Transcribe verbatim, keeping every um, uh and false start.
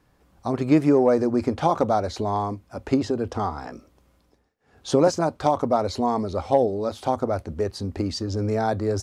I want to give you a way that we can talk about Islam a piece at a time. So let's not talk about Islam as a whole, let's talk about the bits and pieces and the ideas